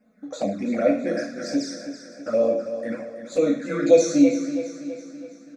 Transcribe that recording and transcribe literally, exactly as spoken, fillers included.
something like this. This is, uh, you know, so you will just see